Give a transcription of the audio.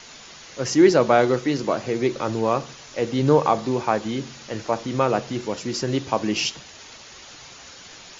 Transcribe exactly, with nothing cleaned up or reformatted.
A series of biographies about Hedwig Anwar, Eddino Abdul Hadi, and Fatimah Lateef was recently published.